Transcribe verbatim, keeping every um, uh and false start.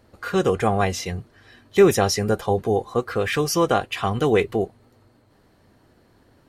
蝌蚪状外形，六角形的头部和可收缩的长的尾部。